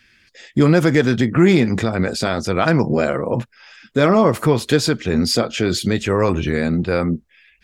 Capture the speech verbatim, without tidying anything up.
You'll never get a degree in climate science that I'm aware of. There are, of course, disciplines such as meteorology and um,